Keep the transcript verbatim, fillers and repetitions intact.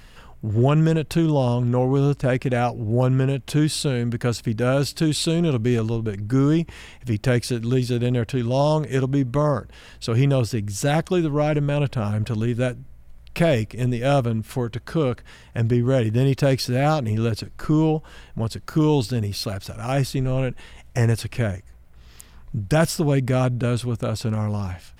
one minute too long, nor will he take it out one minute too soon, because if he does too soon, it'll be a little bit gooey. If he takes it, leaves it in there too long, it'll be burnt. So he knows exactly the right amount of time to leave that cake in the oven for it to cook and be ready. Then he takes it out and he lets it cool. And once it cools, then he slaps that icing on it, and it's a cake. That's the way God does with us in our life.